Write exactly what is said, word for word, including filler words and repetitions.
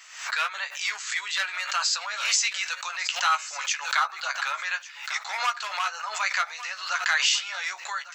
câmera e o fio de alimentação elétrica. Em seguida, conectar a fonte no cabo da câmera e como a tomada não vai caber dentro da caixinha, eu cortei